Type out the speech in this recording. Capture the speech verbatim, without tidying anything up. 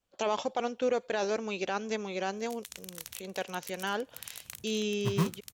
trabajo para un tour operador muy grande, muy grande, un, un internacional, y uh-huh. yo